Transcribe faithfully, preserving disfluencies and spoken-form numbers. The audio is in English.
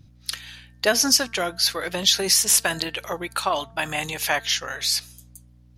Dozens of drugs were eventually suspended or recalled by manufacturers.